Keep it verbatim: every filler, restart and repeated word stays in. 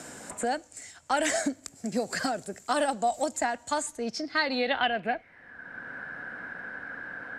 Ara yok artık. Araba, otel, pasta için her yeri aradı.